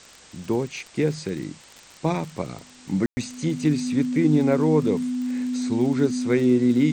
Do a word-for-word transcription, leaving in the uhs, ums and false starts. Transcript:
дочь кесарей, папа, блюститель святыни народов, служит своей религии,